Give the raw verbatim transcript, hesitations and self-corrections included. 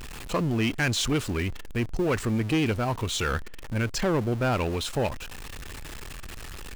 Suddenly and swiftly they poured from the gate of Alcocer, and a terrible battle was fought.